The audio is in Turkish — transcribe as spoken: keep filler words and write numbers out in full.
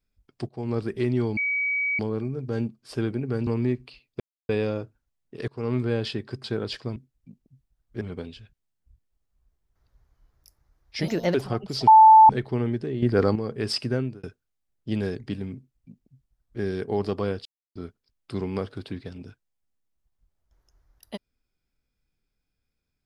bu konularda en iyi olmalarını ben sebebini ben ekonomik veya ekonomi veya şey kıtçayla açıklam vermiyor bence. Çünkü Peki evet evet haklısın. Ekonomide iyiler ama eskiden de yine bilim e, orada bayağı çıktı. Durumlar kötüyken de.